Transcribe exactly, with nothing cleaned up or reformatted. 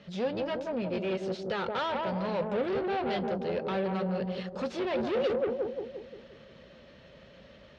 じゅうにがつにリリースしたアークのブルーモーメントというアルバム、こちら唯一